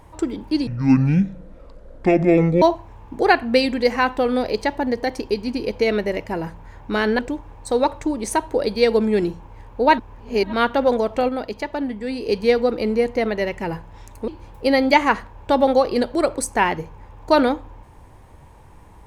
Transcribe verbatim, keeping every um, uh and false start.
tuɗi ɗiɗi joni toɓongo ɓurat beydude ha tolno e capanɗe tati e ɗiɗi e temedere kala ma natu so waktuji sappo e jeegom yoni wad he ma toɓongo tolno e capanɗe joyi e jeegom e nder temedere kala ina jaha toɓongo ina ɓuura ɓustade kono